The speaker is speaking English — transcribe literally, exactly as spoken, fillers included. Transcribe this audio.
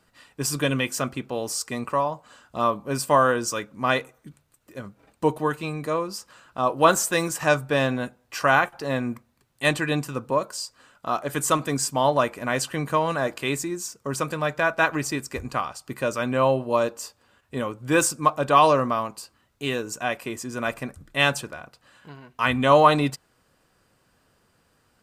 this is going to make some people's skin crawl. Uh, as far as like my uh, bookworking goes, uh, once things have been tracked and entered into the books, uh, if it's something small like an ice cream cone at Casey's or something like that, that receipt's getting tossed because I know what, you know, this a dollar amount is at Casey's and I can answer that. Mm-hmm. I know I need to